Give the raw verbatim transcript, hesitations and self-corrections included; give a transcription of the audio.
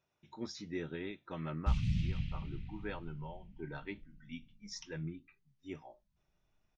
Il est considéré comme un martyr par le gouvernement de la République islamique d'Iran.